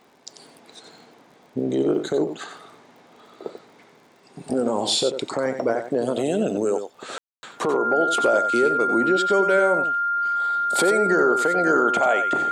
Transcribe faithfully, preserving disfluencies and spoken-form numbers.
Give it a coat. And I'll set the crank back down in and we'll put our bolts back in, but we just go down finger, finger tight.